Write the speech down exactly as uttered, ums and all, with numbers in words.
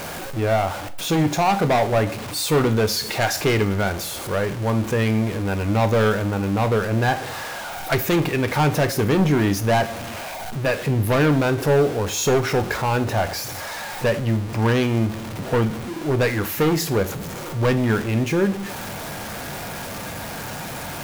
Yeah. So you talk about like sort of this cascade of events, right? One thing and then another and then another. And that, I think in the context of injuries, that that environmental or social context that you bring or, or that you're faced with when you're injured